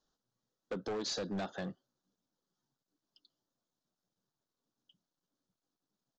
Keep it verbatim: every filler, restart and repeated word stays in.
The boy said nothing.